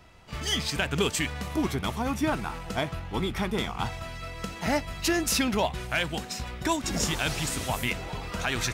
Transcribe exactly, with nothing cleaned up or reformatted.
，E 时代的乐趣不只能花邮件呢。哎，我给你看电影啊。哎，真清楚。iWatch 高清晰 M P 四 画面，它又是